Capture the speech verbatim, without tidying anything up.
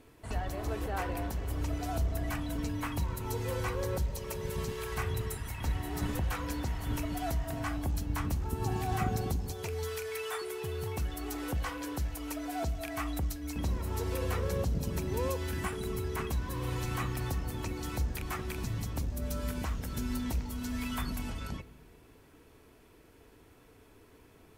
जा रहे हैं बट जा रहे हैं।